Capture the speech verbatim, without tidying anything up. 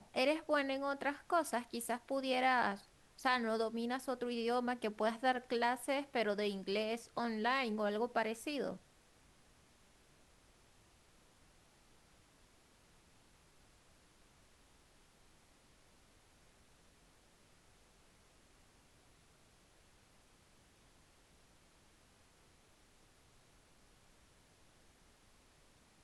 eres buena en otras cosas, quizás pudieras, o sea, no dominas otro idioma que puedas dar clases, pero de inglés online o algo parecido.